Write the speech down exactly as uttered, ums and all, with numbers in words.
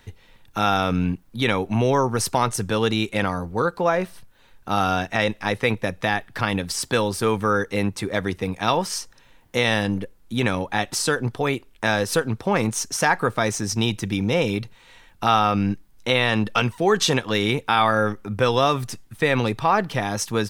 um, you know, more responsibility in our work life. Uh, and I think that that kind of spills over into everything else. And, you know, at certain point, uh, certain points, sacrifices need to be made. Um, and unfortunately, our beloved family podcast was